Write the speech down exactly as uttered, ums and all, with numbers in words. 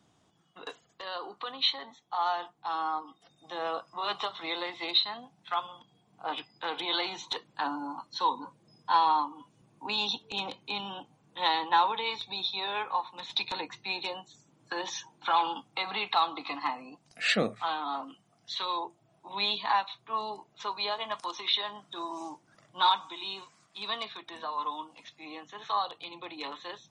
the Upanishads are um, the words of realization from a, a realized uh, soul. Um, we in in uh, nowadays we hear of mystical experiences from every Tom, Dick, and Harry. Sure. Um, so we have to. So we are in a position to not believe, even if it is our own experiences or anybody else's.